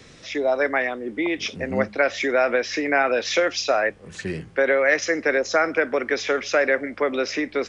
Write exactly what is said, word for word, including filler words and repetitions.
ciudad de Miami Beach, uh-huh. en nuestra ciudad vecina de Surfside. Sí. Pero es interesante porque Surfside es un pueblecito